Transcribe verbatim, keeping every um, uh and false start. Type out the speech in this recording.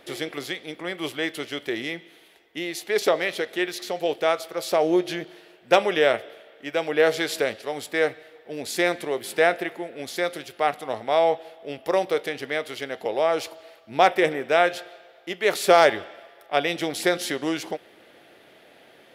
incluindo os leitos de U T I, e especialmente aqueles que são voltados para a saúde da mulher e da mulher gestante. Vamos ter um centro obstétrico, um centro de parto normal, um pronto atendimento ginecológico, maternidade e berçário, além de um centro cirúrgico.